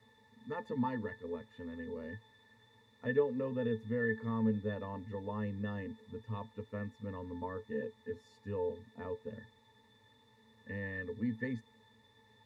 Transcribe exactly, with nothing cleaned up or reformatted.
Not to my recollection, anyway. I don't know that it's very common that on July ninth, the top defenseman on the market is still out there. And we faced